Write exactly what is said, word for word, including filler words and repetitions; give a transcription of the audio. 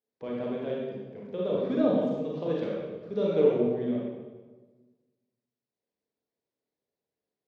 ぱい食べたいって言っても、でも多分普段はそんな食べちゃうから、普段から大食いなの。